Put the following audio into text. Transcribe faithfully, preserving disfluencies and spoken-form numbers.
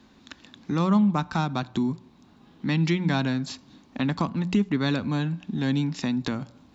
Lorong Bakar Batu, Mandarin Gardens and the Cognitive Development Learning Centre.